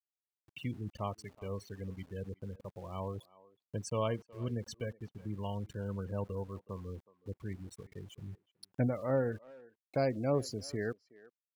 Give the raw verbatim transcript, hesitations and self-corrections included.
acutely toxic dose, they're going to be dead within a couple hours. And so I wouldn't expect it to be long-term or held over from the, the previous location. And our diagnosis here